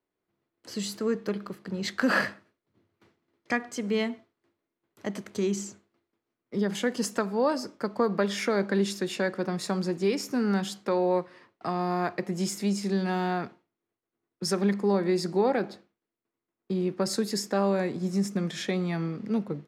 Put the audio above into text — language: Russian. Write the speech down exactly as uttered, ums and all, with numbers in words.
существует только в книжках. Как тебе этот кейс? Я в шоке с того, какое большое количество человек в этом всем задействовано, что э, это действительно завлекло весь город и, по сути, стало единственным решением, ну, как